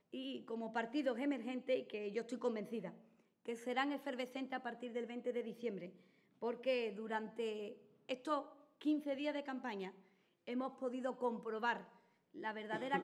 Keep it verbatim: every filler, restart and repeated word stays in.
y como partidos emergentes, y que yo estoy convencida que serán efervescentes a partir del veinte de diciembre, porque durante estos quince días de campaña hemos podido comprobar la verdadera